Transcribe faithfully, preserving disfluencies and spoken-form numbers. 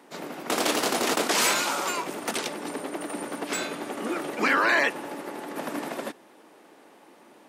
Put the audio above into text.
We're in!